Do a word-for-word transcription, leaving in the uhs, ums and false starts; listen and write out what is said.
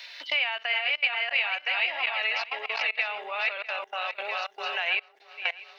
मुझे याद आया, ये याद तो याद है कि हमारे स्कूल से क्या हुआ करता था, वो स्कूल लाइफ